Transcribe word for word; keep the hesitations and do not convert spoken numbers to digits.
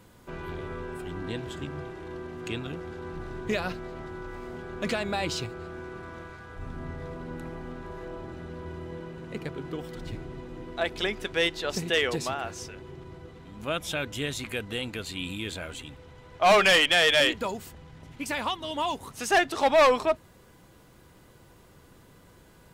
Vriendin misschien? Kinderen? Ja, een klein meisje. Ik heb een dochtertje. Hij klinkt een beetje als Theo Maassen. Wat zou Jessica denken als hij hier zou zien? Oh nee, nee, nee. Ben je doof? Ik zei handen omhoog. Ze zijn toch omhoog? Wat?